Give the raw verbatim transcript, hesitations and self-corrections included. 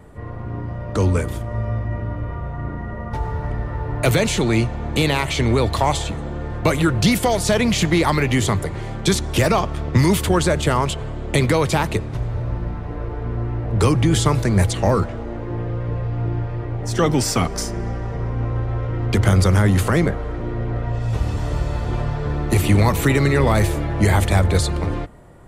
Go live. Eventually, inaction will cost you. But your default setting should be, I'm going to do something. Just get up, move towards that challenge, and go attack it. Go do something that's hard. Struggle sucks. Depends on how you frame it. If you want freedom in your life, you have to have discipline.